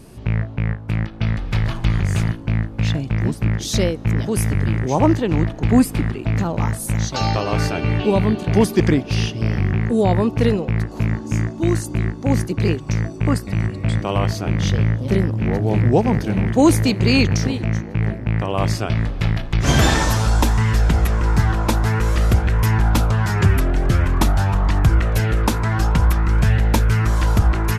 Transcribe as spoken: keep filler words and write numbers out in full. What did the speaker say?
Šetnja. Šetnja. Pusti priču. U ovom trenutku. Pusti priču. Talasanje. Talasanje. U ovom trenutku. Pusti priču. U ovom trenutku. Pusti. Pusti priču. Pusti priču. Talasanje. Šetnja. U ovom, u ovom trenutku. Pusti priču. Talasanje.